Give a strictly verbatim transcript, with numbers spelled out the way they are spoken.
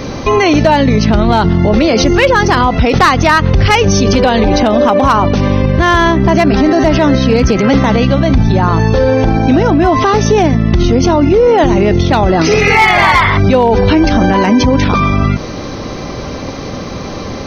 新的一段旅程了，我们也是非常想要陪大家开启这段旅程，好不好？那大家每天都在上学，姐姐问大家一个问题啊，你们有没有发现学校越来越漂亮？是。有宽敞的篮球场，